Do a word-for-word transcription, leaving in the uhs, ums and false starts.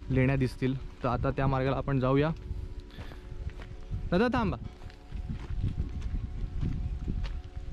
लेण्या दिसतील. तर आता त्या मार्गाला आपण जाऊया. दादा थांबा.